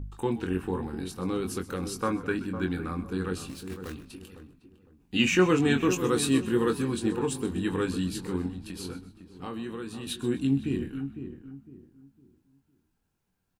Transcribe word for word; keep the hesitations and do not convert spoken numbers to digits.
контрреформами становится константой и доминантой российской политики. Еще важнее то, что Россия превратилась не просто в евразийского метиса, а в Евразийскую империю.